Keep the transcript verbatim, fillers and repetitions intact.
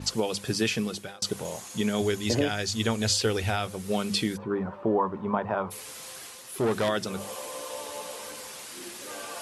basketball is positionless basketball, you know, where these mm-hmm. guys, you don't necessarily have a one, two, three, and a four, but you might have four guards on the